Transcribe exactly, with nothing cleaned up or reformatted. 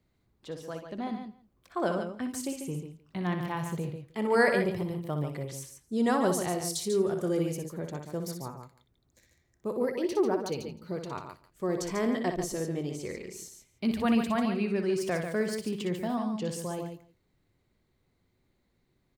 Just like the men. Hello, I'm Stacy. And I'm Cassidy. And we're independent filmmakers. You know us as two of the ladies of Crow Talk Film Squawk. But we're interrupting Crow Talk for a ten-episode miniseries. In twenty twenty, we released our first feature film, Just Like